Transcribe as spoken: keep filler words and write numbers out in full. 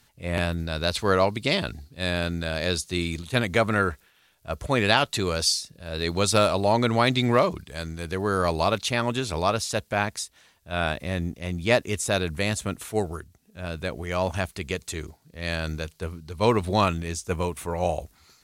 And uh, that's where it all began. And uh, as the lieutenant governor uh, pointed out to us, uh, it was a, a long and winding road, and there were a lot of challenges, a lot of setbacks, uh, and and yet it's that advancement forward uh, that we all have to get to, and that the, the vote of one is the vote for all.